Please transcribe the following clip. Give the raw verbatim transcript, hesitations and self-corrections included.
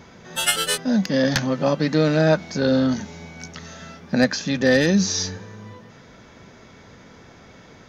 Okay, well, I'll be doing that uh, the next few days.